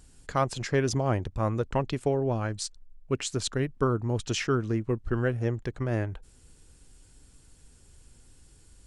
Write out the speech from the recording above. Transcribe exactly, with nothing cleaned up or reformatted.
concentrate his mind upon the twenty-four wives, which this great bird most assuredly would permit him to command.